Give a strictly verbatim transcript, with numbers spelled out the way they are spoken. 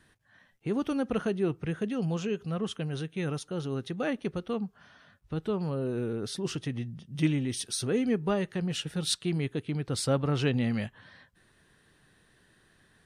И вот он и проходил, приходил мужик, на русском языке рассказывал эти байки, потом, потом э, слушатели делились своими байками шоферскими, какими-то соображениями.